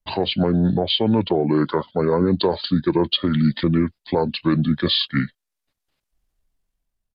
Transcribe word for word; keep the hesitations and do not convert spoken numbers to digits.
achos mae'n noson Nadolig ac mae angen dathlu gyda'r teulu cyn i'r plant fynd i gysgu.